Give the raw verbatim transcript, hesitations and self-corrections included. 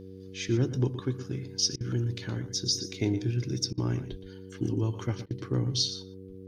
She read the book quickly, savouring the characters that came vividly to mind from the well-crafted prose.